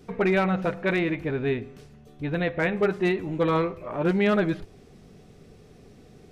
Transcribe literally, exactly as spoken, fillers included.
அதிகப்படியான சர்க்கரை இருக்கிறது. இதனை பயன்படுத்தி உங்களால் அருமையான